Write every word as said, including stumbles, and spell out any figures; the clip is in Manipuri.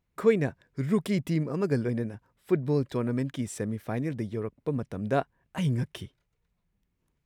ꯑꯩꯈꯣꯏꯅ ꯔꯨꯀꯤ ꯇꯤꯝ ꯑꯃꯒ ꯂꯣꯏꯅꯅ ꯐꯨꯠꯕꯣꯜ ꯇꯣꯔꯅꯥꯃꯦꯟꯠꯀꯤ ꯁꯦꯃꯤ-ꯐꯥꯏꯅꯦꯜꯗ ꯌꯧꯔꯛꯄ ꯃꯇꯝꯗ ꯑꯩ ꯉꯛꯈꯤ ꯫